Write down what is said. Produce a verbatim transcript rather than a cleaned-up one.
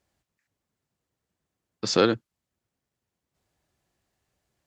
A sério?